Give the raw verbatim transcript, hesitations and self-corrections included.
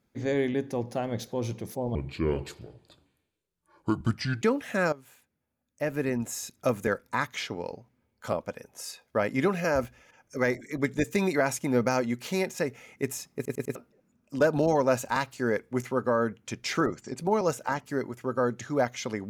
Very little time exposure to formal judgment. But you don't have evidence of their actual competence, right? You don't have, right, the thing that you're asking them about, you can't say it's it's, it's more or less accurate with regard to truth. It's more or less accurate with regard to who actually